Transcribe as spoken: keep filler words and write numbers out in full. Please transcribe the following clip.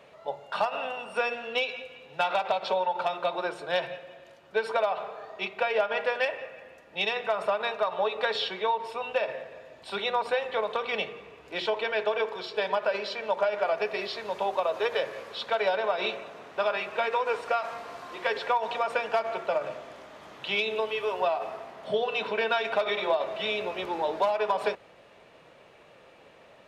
もう完全に永田町の感覚ですね。ですから一回やめてね、にねんかんさんねんかんもう一回修行を積んで、次の選挙の時に一生懸命努力して、また維新の会から出て維新の党から出てしっかりやればいい。だから一回どうですか、一回時間を置きませんかって言ったらね、議員の身分は法に触れない限りは議員の身分は奪われません。